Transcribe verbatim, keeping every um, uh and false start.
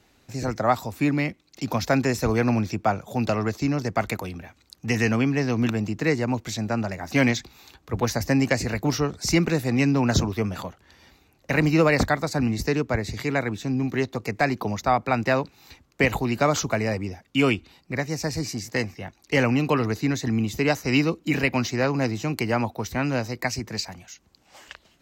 Gracias al trabajo firme y constante de este gobierno municipal, junto a los vecinos de Parque Coimbra. Desde noviembre de dos mil veintitrés llevamos presentando alegaciones, propuestas técnicas y recursos, siempre defendiendo una solución mejor. He remitido varias cartas al Ministerio para exigir la revisión de un proyecto que, tal y como estaba planteado, perjudicaba su calidad de vida. Y hoy, gracias a esa insistencia y a la unión con los vecinos, el Ministerio ha cedido y reconsiderado una decisión que llevamos cuestionando desde hace casi tres años.